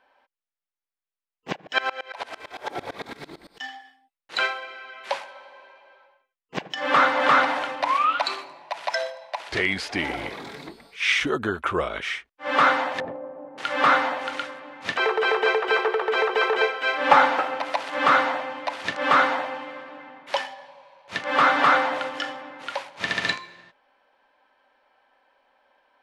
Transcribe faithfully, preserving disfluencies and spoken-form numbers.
Tasty Sugar Crush.